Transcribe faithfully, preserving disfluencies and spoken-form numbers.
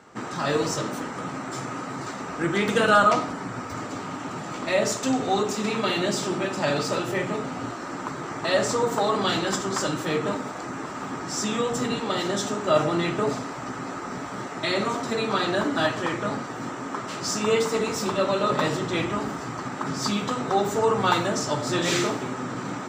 Thiosulphate. Repeat करा रहा हूँ, S two O three minus two पे thiosulphate, S O four minus two सल्फेटो, सी O three minus two कार्बोनेटो, N O three minus नाइट्रेटो, C H three C double O एजिटेटो, सी two O four minus ऑक्सीलेटो,